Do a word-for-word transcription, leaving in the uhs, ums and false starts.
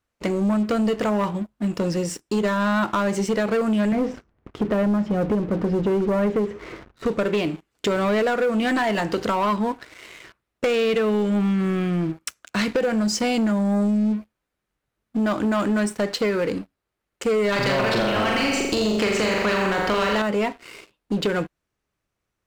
tengo un montón de trabajo, entonces ir a, a veces ir a reuniones quita demasiado tiempo, entonces yo digo a veces, súper bien, yo no voy a la reunión, adelanto trabajo, pero, um, ay, pero no sé, no, no, no, no está chévere que haya reuniones y que se reúna toda el área y yo no